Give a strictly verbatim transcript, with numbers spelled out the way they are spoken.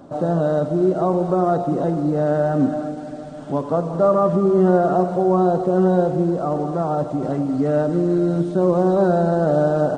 في أربعة أيام وقدر فيها أقواتها في أربعة أيام سواء